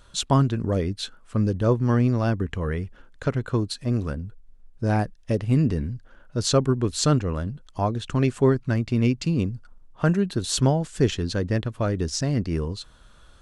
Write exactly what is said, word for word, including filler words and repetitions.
Respondent writes from the Dove Marine Laboratory, Cuttercoats, England, that at Hindon, a suburb of Sunderland, August twenty-fourth, nineteen eighteen, hundreds of small fishes identified as sand eels